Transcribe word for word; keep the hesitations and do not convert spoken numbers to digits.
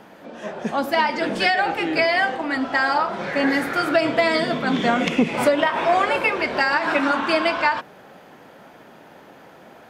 O sea, yo quiero que quede documentado que en estos veinte años de Panteón soy la única invitada que no tiene cat.